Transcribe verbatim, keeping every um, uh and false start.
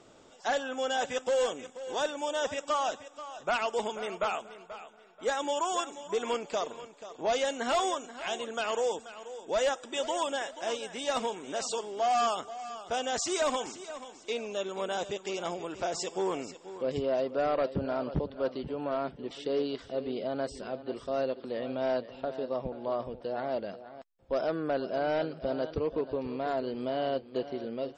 المنافقون والمنافقات بعضهم من بعض يأمرون بالمنكر وينهون عن المعروف ويقبضون أيديهم، نسوا الله فنسيهم، إن المنافقين هم الفاسقون. وهي عبارة عن خطبة جمعة للشيخ أبي أنس عبد الخالق العماد حفظه الله تعالى. وأما الآن فنترككم مع المادة المذكورة.